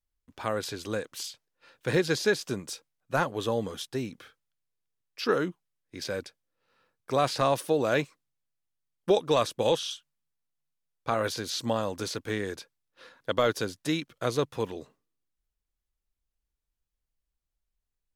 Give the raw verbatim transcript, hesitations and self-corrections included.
Paris's lips. For his assistant, that was almost deep. True, he said. Glass half full, eh? What glass, boss? Paris's smile disappeared. About as deep as a puddle.